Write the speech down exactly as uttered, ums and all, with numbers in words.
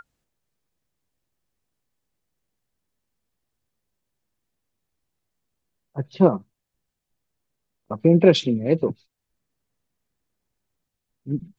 अच्छा, काफी इंटरेस्टिंग है ये तो।